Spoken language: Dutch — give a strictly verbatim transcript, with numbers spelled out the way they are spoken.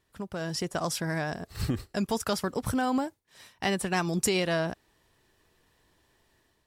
knoppen zitten als er uh, een podcast wordt opgenomen. En het daarna monteren.